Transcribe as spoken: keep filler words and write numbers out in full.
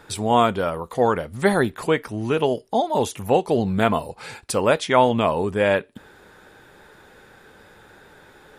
Just wanted to record a very quick little, almost vocal memo to let y'all know that